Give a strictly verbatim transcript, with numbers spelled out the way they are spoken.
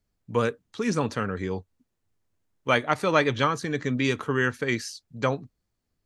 but please don't turn her heel. Like, I feel like if John Cena can be a career face, don't